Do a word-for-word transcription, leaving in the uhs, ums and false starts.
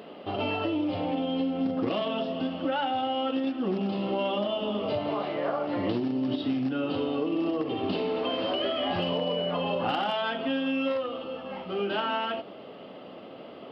Across the crowded room was close enough. I could look, but I